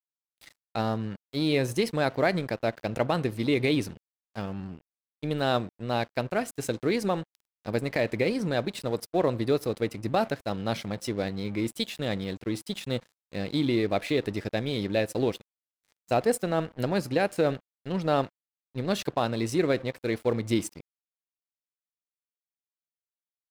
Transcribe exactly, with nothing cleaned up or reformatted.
Ам, и здесь мы аккуратненько так контрабандой ввели эгоизм. Ам, именно на контрасте с альтруизмом возникает эгоизм, и обычно вот спор он ведется вот в этих дебатах, там наши мотивы, они эгоистичны, они альтруистичны, э, или вообще эта дихотомия является ложной. Соответственно, на мой взгляд, э, нужно немножечко поанализировать некоторые формы действий.